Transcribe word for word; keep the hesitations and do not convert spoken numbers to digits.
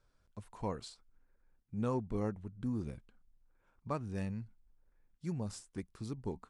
Of course, no bird would do that. But then, you must stick to the book.